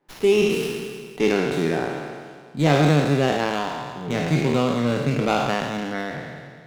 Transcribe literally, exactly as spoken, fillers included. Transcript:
They, they don't do that. Yeah, we don't do that at all. Mm-hmm. Yeah, people don't really think about that anymore.